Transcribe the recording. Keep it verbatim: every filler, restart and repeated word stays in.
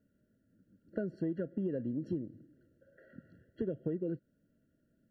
但随着毕业的临近，这个回国的